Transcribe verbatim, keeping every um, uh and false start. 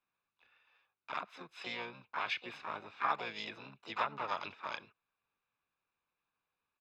Dazu zählen beispielsweise Fabelwesen, die Wanderer anfallen.